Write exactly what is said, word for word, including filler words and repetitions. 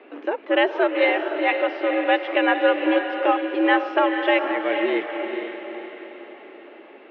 Trę sobie jako suróweczkę na drobniutko i na soczek. Najważniejsze.